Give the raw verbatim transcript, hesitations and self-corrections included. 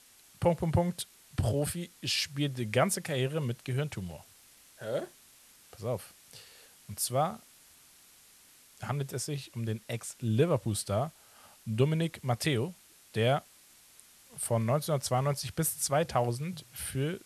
Punkt, Punkt, Punkt, Profi spielt die ganze Karriere mit Gehirntumor. Hä? Pass auf. Und zwar handelt es sich um den Ex-Liverpool-Star Dominic Matteo, der von neunzehnhundertzweiundneunzig bis zweitausend für